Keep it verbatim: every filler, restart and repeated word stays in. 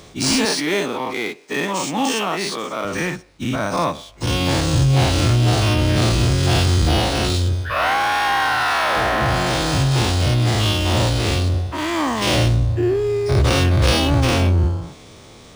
Y sí es que tenemos muchas cosas y dos.